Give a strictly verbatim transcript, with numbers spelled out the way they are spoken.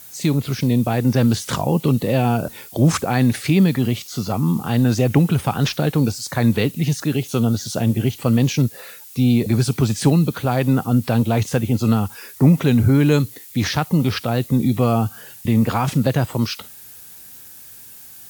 Beziehung zwischen den beiden sehr misstraut und er ruft ein Femegericht zusammen, eine sehr dunkle Veranstaltung. Das ist kein weltliches Gericht, sondern es ist ein Gericht von Menschen, die gewisse Positionen bekleiden und dann gleichzeitig in so einer dunklen Höhle wie Schattengestalten über den Grafen Wetter vom St-